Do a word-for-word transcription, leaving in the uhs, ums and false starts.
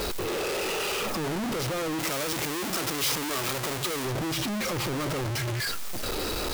El grup es va dedicar bàsicament a transformar el repertori acústic al format elèctric.